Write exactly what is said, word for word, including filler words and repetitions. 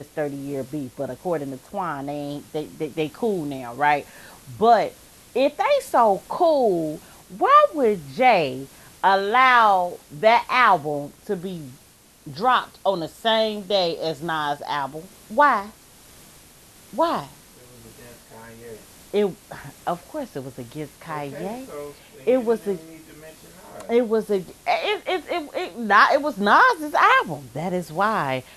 thirty year beef, but according to Twine, they ain't they, they they cool now, right? But if they so cool, why would Jay allow that album to be dropped on the same day as Nas' album? Why? Why? It was against Kanye. It, of course, it was against Kanye. Okay, so it was a. It was a. It it it, it, it not. It was Nas' album. That is why